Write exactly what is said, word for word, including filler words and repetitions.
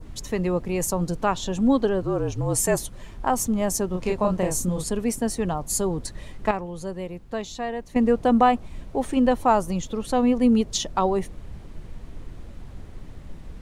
Defendeu a criação de taxas moderadoras no acesso, à semelhança do que acontece no Serviço Nacional de Saúde. Carlos Adérito Teixeira defendeu também o fim da fase de instrução e limites ao